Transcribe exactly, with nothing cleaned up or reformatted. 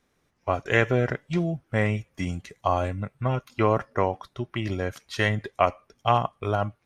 Whatever you may think, I'm not your dog to be left chained at a lamppost.